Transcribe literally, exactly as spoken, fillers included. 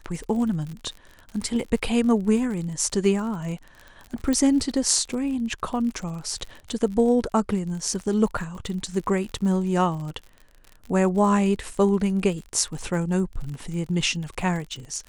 with ornament until it became a weariness to the eye, and presented a strange contrast to the bald ugliness of the lookout into the great mill yard, where wide folding gates were thrown open for the admission of carriages,